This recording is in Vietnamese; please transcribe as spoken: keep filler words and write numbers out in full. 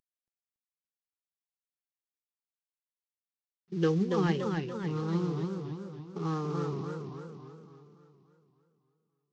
Đúng rồi. Ờ. Ờ.